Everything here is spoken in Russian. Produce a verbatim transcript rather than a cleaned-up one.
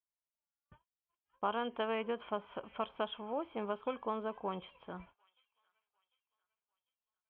по рен тв идет форсаж восемь во сколько он закончится